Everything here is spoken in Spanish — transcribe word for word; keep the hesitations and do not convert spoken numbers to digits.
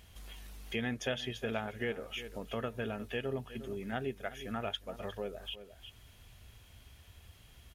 Tienen chasis de largueros, motor delantero longitudinal y tracción a las cuatro ruedas.